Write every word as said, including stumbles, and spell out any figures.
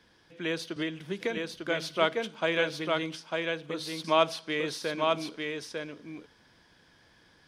place to build, we can, place to construct build, high-rise buildings, high-rise buildings, small space and small space and